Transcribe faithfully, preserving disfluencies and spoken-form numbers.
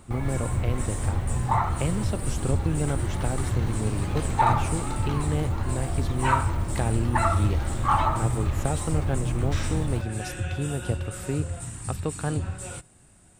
Νούμερο έντεκα. Ένας από τους τρόπους για να μπουστάρεις την δημιουργικότητά σου είναι να έχεις μια καλή υγεία. Να βοηθάς τον οργανισμό σου με γυμναστική, με διατροφή. Αυτό κάνει